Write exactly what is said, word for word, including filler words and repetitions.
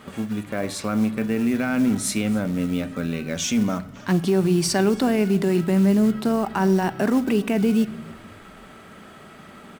Repubblica Islamica dell'Iran insieme a me mia collega Shima. Anch'io vi saluto e vi do il benvenuto alla rubrica dedicata